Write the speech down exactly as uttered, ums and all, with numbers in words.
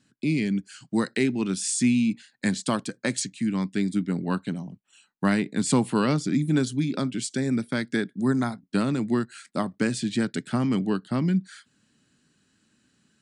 in, we're able to see and start to execute on things we've been working on. Right. And so for us, even as we understand the fact that we're not done and we're our best is yet to come and we're coming,